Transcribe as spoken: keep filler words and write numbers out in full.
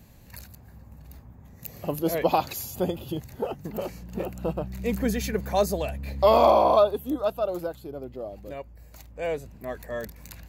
of this right. box. Thank you. Inquisition of Kozilek. Oh, if you, I thought it was actually another draw. But. Nope, that was an art card.